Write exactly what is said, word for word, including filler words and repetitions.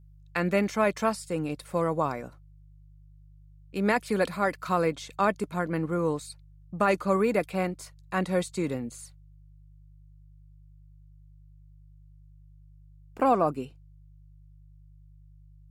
and then try trusting it for a while. Immaculate Heart College Art Department Rules by Corrida Kent and her students. Prologi.